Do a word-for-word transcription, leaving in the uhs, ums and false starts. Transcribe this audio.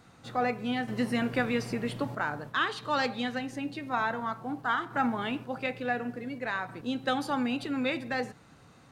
As coleguinhas dizendo que havia sido estuprada. As coleguinhas a incentivaram a contar para a mãe porque aquilo era um crime grave. Então, somente no mês de dezembro